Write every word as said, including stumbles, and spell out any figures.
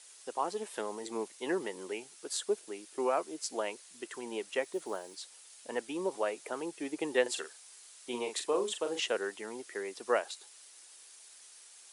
The positive film is moved intermittently but swiftly throughout its length between the objective lens and a beam of light coming through the condenser, being exposed by the shutter during the periods of rest.